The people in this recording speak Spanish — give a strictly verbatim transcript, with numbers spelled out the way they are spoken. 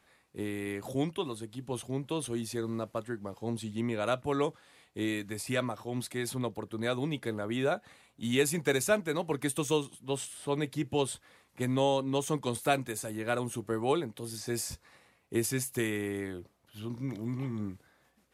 eh, juntos, los equipos juntos. Hoy hicieron una Patrick Mahomes y Jimmy Garoppolo. Eh, decía Mahomes que es una oportunidad única en la vida. Y es interesante, ¿no? Porque estos dos, dos son equipos que no, no son constantes a llegar a un Super Bowl. Entonces es, es este... Pues un, un,